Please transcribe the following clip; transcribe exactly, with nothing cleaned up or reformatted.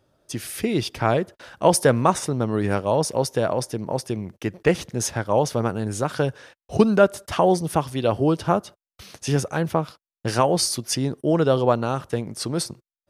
die Fähigkeit, aus der Muscle Memory heraus, aus, der, aus, dem, aus dem Gedächtnis heraus, weil man eine Sache hunderttausendfach wiederholt hat, sich das einfach rauszuziehen, ohne darüber nachdenken zu müssen.